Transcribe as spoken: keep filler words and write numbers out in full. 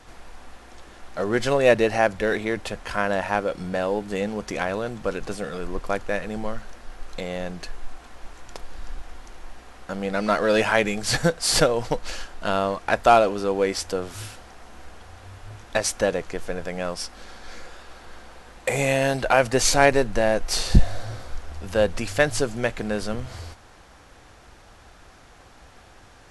Originally I did have dirt here to kind of have it meld in with the island, but it doesn't really look like that anymore. And I mean, I'm not really hiding, so uh, I thought it was a waste of aesthetic, if anything else. And I've decided that the defensive mechanism